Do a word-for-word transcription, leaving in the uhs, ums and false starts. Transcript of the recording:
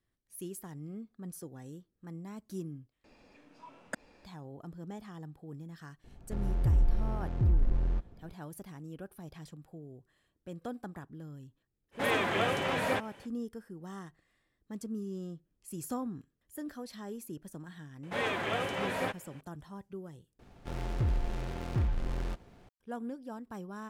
สีสันมันสวยมันน่ากินแถวอำเภอแม่ทาลำพูนเนี่ยนะคะจะมีไก่ทอดอยู่แถวแถวสถานีรถไฟทาชมพูเป็นต้นตำรับเลยทอดที่นี่ก็คือว่ามันจะมีสีส้มซึ่งเขาใช้สีผสมอาหารมีส่วนผสมตอนทอดด้วยลองนึกย้อนไปว่า